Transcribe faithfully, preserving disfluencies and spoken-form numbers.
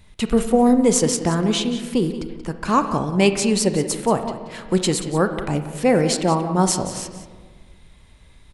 To perform this astonishing feat, the cockle makes use of its foot, which is worked by very strong muscles.